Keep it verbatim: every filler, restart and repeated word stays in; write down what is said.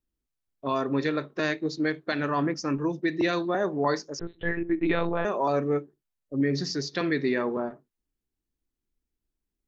और मुझे लगता है कि उसमें पैनोरामिक सनरूफ भी दिया हुआ है, वॉइस असिस्टेंट भी दिया हुआ है, और म्यूजिक सिस्टम भी दिया हुआ है।